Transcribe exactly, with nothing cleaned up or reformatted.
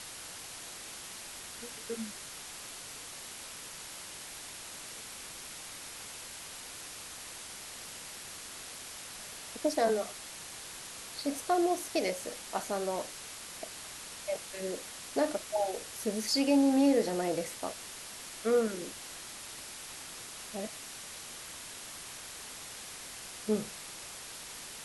私、あの、質感も好きです。朝の。えっとなんかこう、涼しげに見えるじゃないですか。うん。あれうん。